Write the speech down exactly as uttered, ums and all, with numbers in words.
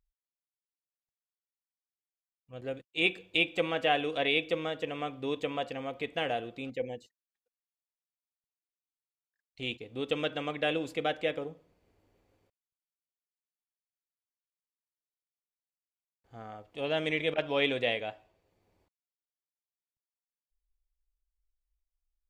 मतलब एक एक चम्मच आलू, अरे एक चम्मच नमक, दो चम्मच नमक, कितना डालूँ? तीन चम्मच? ठीक है, दो चम्मच नमक डालूँ, उसके बाद क्या करूँ? हाँ, चौदह मिनट के बाद बॉईल हो जाएगा।